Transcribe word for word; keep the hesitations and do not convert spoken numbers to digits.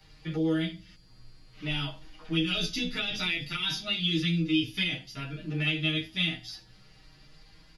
boring. Now, with those two cuts, I am constantly using the F I M S, the magnetic F I M S.